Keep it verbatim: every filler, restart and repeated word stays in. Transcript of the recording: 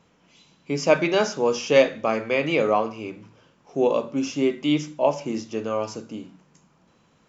his happiness was shared by many around him who were appreciative of his generosity